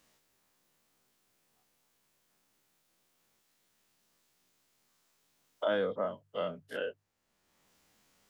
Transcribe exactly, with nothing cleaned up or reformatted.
ايوه فاهم فاهم.